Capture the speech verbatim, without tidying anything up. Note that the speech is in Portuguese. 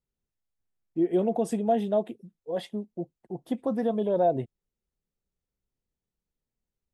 Eu, eu não consigo imaginar o que. Eu acho que o, o que poderia melhorar ali.